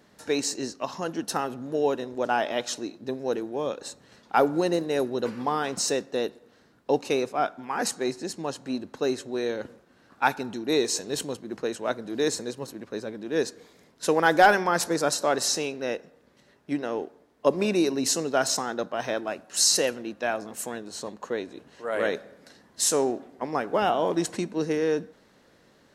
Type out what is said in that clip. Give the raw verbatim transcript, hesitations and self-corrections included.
Space is a hundred times more than what I actually than what it was. I went in there with a mindset that, okay, if I MySpace, this must be the place where I can do this, and this must be the place where I can do this, and this must be the place I can do this. So when I got in MySpace, I started seeing that, you know, immediately, as soon as I signed up, I had like seventy thousand friends or something crazy. Right. Right. So I'm like, wow, all these people here